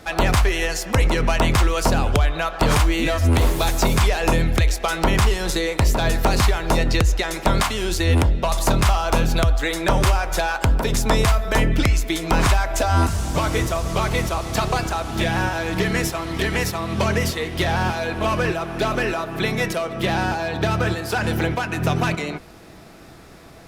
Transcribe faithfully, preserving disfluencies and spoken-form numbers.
On your face, bring your body closer, wind up your waist. Enough big body girl, them flex pan me music. Style fashion, you just can't confuse it. Pop some bottles, no drink, no water. Fix me up, babe, please be my doctor. Back it up, back it up, top a top, girl. Give me some, give me some body shake, girl. Bubble up, double up, fling it up, girl. Double inside the flame, on the top again.